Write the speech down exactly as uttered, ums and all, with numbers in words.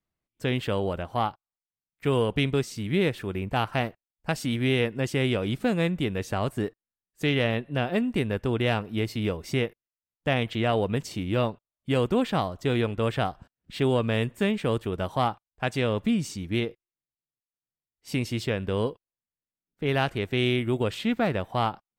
遵守我的话。主并不喜悦属灵大汉，他喜悦那些有一份恩典的小子。虽然那恩典的度量也许有限，但只要我们启用，有多少就用多少，使我们遵守主的话，他就必喜悦。信息选读：腓拉铁非如果失败的话，